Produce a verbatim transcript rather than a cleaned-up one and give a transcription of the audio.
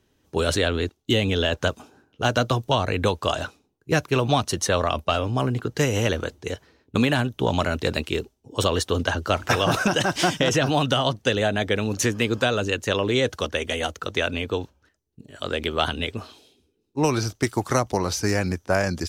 Pujasjärvi jengille, että lähdetään tuohon baariin dokaan ja jätkillä on matsit seuraavan päivän. Mä olin niin kuin tee helvettiä. No minähän nyt tuomarina tietenkin osallistuin tähän karkelaan. Ei siellä monta ottelijaa näkynyt, mutta siis niin kuin tällaisia, että siellä oli etkot eikä jatkot ja niin kuin jotenkin vähän niin kuin. Luulisin, että pikku krapulla se jännittää entistä.